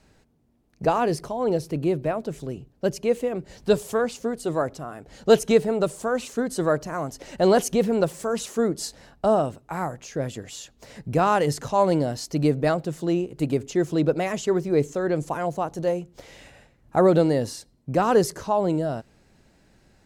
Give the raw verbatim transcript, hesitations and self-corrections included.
God is calling us to give bountifully. Let's give Him the first fruits of our time. Let's give Him the first fruits of our talents. And let's give Him the first fruits of our treasures. God is calling us to give bountifully, to give cheerfully. But may I share with you a third and final thought today? I wrote on this. God is calling us